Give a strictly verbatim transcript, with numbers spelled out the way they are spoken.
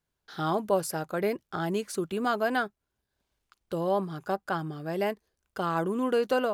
हांव बॉसाकडेन आनीक सुटी मागना. तो म्हाका कामावेल्यान काडून उडयतलो.